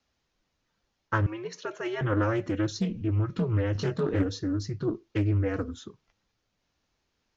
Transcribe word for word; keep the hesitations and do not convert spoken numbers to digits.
Administratzailea nolabait erosi, limurtu, mehatxatu edo seduzitu egin behar duzu.